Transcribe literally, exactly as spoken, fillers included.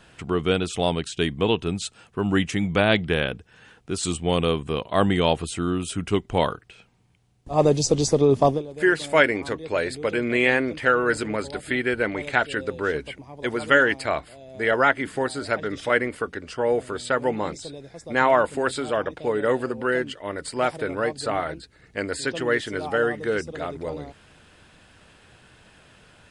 to prevent Islamic State militants from reaching Baghdad. This is one of the army officers who took part. Fierce fighting took place, but in the end, terrorism was defeated and we captured the bridge. It was very tough. The Iraqi forces have been fighting for control for several months. Now our forces are deployed over the bridge on its left and right sides, and the situation is very good, God willing.